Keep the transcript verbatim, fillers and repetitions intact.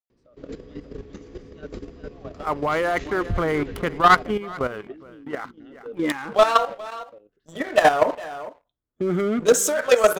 A white actor played Kid Rocky, but yeah. Yeah. Well, well, you know. Mm-hmm. This certainly was